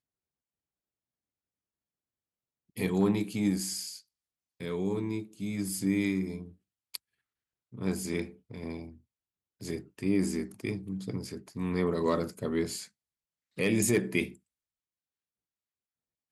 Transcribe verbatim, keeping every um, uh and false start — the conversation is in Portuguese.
É Onix, é Onix e. Não é Z, é Z T, Z T, não sei, não Z T, não lembro agora de cabeça. L Z T.